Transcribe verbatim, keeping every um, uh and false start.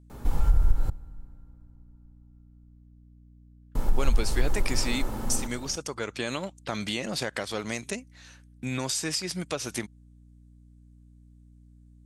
Bueno, pues fíjate que sí, sí me gusta tocar piano también, o sea, casualmente. No sé si es mi pasatiempo